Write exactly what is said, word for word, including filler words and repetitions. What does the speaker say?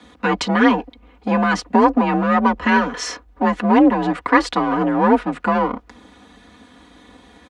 By tonight, you must build me a marble palace, with windows of crystal and a roof of gold.